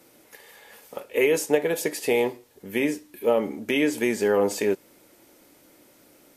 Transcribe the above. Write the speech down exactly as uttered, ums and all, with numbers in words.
Uh, A is negative sixteen, v, um, B is V zero, and C is